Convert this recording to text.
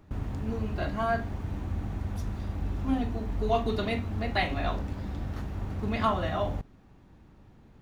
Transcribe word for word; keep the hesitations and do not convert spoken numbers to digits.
มึงแต่ถ้าไม่กูกูว่ากูจะไม่ไม่แต่งแล้วกูไม่เอาแล้ว